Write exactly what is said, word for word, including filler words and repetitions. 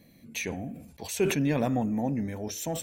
pour soutenir l'amendement numéro cent